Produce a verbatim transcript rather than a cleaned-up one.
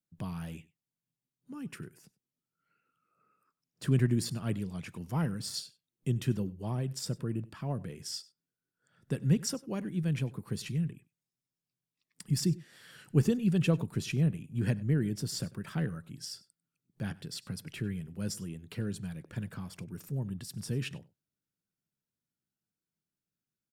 by my truth. To introduce an ideological virus into the wide separated power base that makes up wider evangelical Christianity. You see, within evangelical Christianity, you had myriads of separate hierarchies: Baptist, Presbyterian, Wesleyan, Charismatic, Pentecostal, Reformed, and Dispensational.